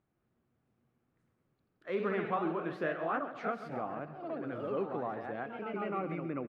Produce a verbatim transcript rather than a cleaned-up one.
Abraham probably wouldn't have said, oh, I don't trust God. He wouldn't have vocalized that. He may not have even been